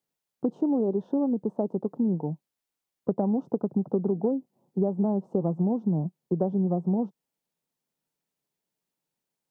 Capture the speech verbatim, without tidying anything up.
Почему я решила написать эту книгу? Потому что, как никто другой, я знаю все возможные и даже невозможные